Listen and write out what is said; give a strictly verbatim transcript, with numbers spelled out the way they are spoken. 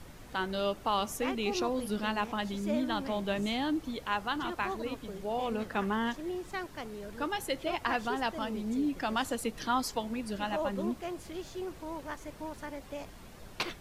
t'en as passé des choses durant la pandémie dans ton domaine, puis avant d'en parler, puis de voir là, comment comment c'était avant la pandémie, comment ça s'est transformé durant la pandémie.